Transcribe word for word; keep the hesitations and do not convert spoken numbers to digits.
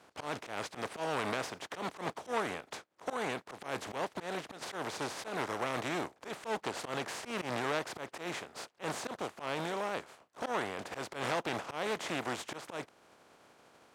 podcast and the following message come from Corient. Corient provides wealth management services centered around you. They focus on exceeding your expectations and simplifying your life. Corient has been helping high achievers just like